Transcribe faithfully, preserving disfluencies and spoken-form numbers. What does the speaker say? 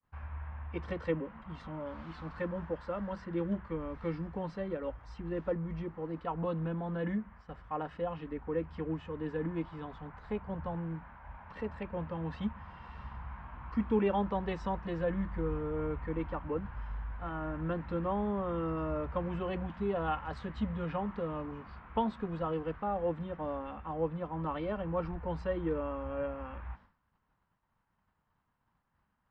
est très très bon. Ils sont, ils sont très bons pour ça. Moi, c'est des roues que, que je vous conseille. Alors, si vous n'avez pas le budget pour des carbones, même en alu, ça fera l'affaire. J'ai des collègues qui roulent sur des alus et qui en sont très contents, très très contents aussi. Plus tolérantes en descente les alus que, que les carbones. Euh, maintenant, euh, quand vous aurez goûté à, à ce type de jante, euh, je pense que vous n'arriverez pas à revenir, euh, à revenir en arrière. Et moi, je vous conseille... Euh,